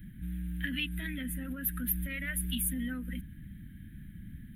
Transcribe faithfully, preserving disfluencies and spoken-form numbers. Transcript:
Habitan las aguas costeras y salobres.